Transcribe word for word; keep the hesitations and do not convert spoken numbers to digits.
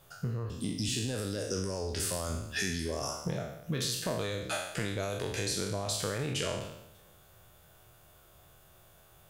Mm-hmm. You, you should never let the role define who you are. Yeah, which is probably a pretty valuable piece of advice for any job.